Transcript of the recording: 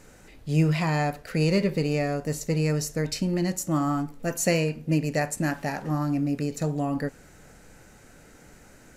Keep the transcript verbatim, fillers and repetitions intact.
You have created a video. This video is thirteen minutes long. Let's say maybe that's not that long and maybe it's a longer.